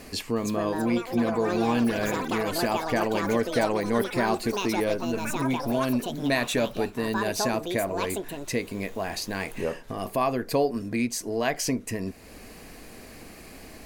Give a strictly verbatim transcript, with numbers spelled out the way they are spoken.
From uh, week number one, uh, you know, South Callaway, North Callaway. North Cal took the, uh, the week one matchup, but then uh, South Callaway taking it last night. Yep. Uh, Father Tolton beats Lexington